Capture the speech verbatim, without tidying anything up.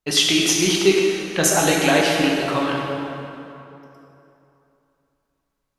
Es ist stets wichtig, dass alle gleich viel bekommen.